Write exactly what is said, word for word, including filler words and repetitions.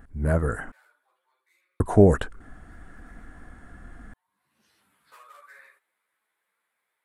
Never. A court.